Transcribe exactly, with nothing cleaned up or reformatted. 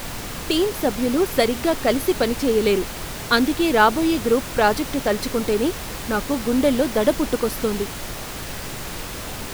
Team సభ్యులు సరిగ్గా కలిసి పనిచేయలేరు. అందుకే రాబోయే గ్రూప్ ప్రాజెక్టు తలుచుకుంటేనే నాకు గుండెల్లో దడ పుట్టుకొస్తోంది.